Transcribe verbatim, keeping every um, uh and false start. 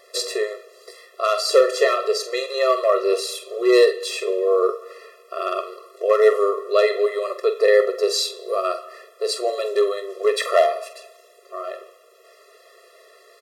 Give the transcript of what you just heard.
to uh, search out this medium or this witch or um, whatever label you want to put there, but this uh, this woman doing witchcraft, right?